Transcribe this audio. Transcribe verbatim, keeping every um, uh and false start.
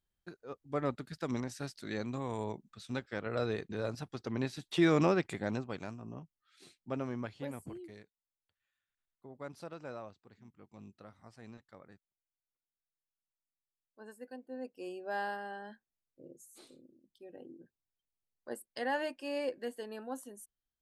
Eh, Bueno, tú que también estás estudiando pues una carrera de, de danza, pues también eso es chido, ¿no? De que ganes bailando, ¿no? Bueno, me Pues imagino, sí, porque ¿como cuántas horas le dabas, por ejemplo, cuando trabajabas ahí en el cabaret? pues hace cuenta de que iba, este, ¿qué hora iba? Pues era de que des- teníamos ensayo